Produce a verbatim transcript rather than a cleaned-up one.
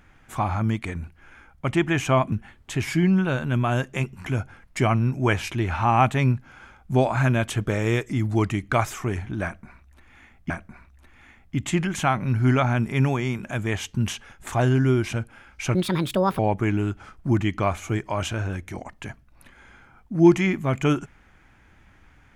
fra ham igen. Og det blev så den tilsyneladende meget enkle John Wesley Harding, hvor han er tilbage i Woody Guthrie-land. I titelsangen hylder han endnu en af Vestens fredløse, sådan som hans store forbillede Woody Guthrie også havde gjort det. Woody var død